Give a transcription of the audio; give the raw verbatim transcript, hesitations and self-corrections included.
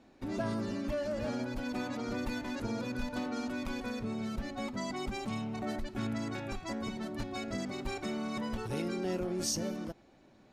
Vennero in sella